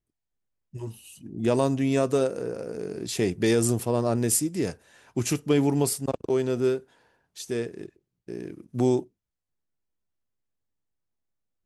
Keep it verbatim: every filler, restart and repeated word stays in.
Bu Yalan Dünya'da e, şey Beyaz'ın falan annesiydi ya. Uçurtmayı vurmasınlar da oynadı. İşte e, bu